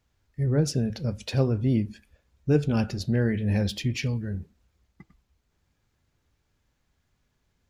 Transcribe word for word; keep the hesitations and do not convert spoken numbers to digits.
A resident of Tel Aviv, Livnat is married and has two children.